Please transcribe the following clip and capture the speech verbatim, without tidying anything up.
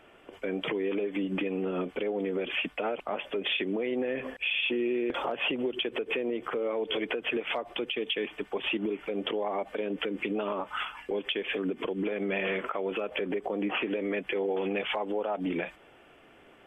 pentru elevii din preuniversitar astăzi și mâine și asigur cetățenii că autoritățile fac tot ceea ce este posibil pentru a preîntâmpina orice fel de probleme cauzate de condițiile meteo nefavorabile.